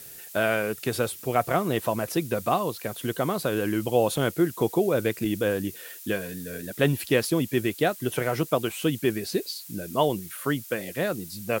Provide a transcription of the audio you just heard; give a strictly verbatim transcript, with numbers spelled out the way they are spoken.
Euh, que ça, pour apprendre l'informatique de base, quand tu le commences à le brasser un peu, le coco avec les, les, le, le, la planification I P v quatre, là, tu rajoutes par-dessus ça I P v six, le monde, il freak ben raide, il dit